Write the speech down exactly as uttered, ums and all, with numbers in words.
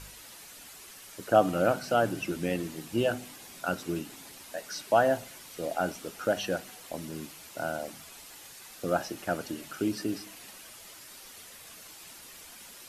the carbon dioxide that's remaining in here as we expire, so as the pressure on the um, thoracic cavity increases.